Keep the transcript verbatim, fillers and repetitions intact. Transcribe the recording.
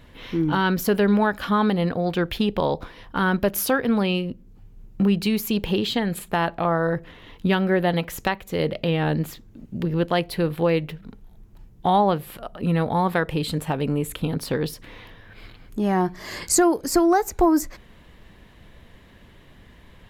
Mm. Um, so they're more common in older people. Um, but certainly we do see patients that are younger than expected, and we would like to avoid all of, you know, all of our patients having these cancers. Yeah. So, so let's suppose